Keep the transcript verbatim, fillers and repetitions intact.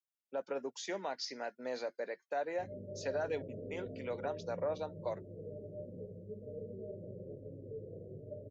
La producció màxima admesa per hectàrea serà de huit mil quilograms d'arròs amb corc.